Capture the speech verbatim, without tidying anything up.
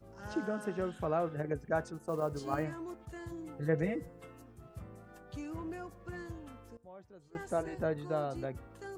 Ah, antigão, você já ouviu falar, o Resgate do Soldado Ryan? Ele é bem... Mostra a brutalidade da, da